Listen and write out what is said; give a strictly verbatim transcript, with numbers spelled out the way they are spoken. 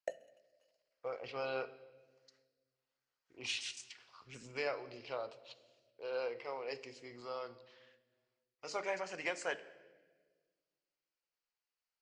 Äh, Ich meine, sehr unikat. Äh, kann man echt nichts gegen sagen. Weißt du auch gar nicht, was er die ganze Zeit.